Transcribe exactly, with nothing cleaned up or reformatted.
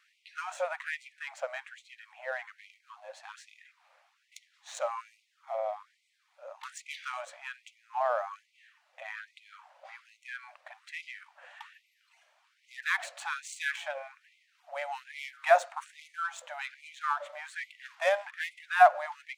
those are the kinds of things I'm interested in hearing about on this S E A. So uh, uh, let's get those in tomorrow, and uh, we will then continue. In the next uh, session, we will have guest performers doing Ozarks music, and then after that we will be